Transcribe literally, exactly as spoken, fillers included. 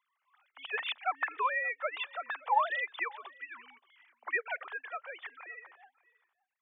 이천십삼 년도에 건십삼 년도에 기업소득 비중이 무려 팔 퍼센트 가까이 증가해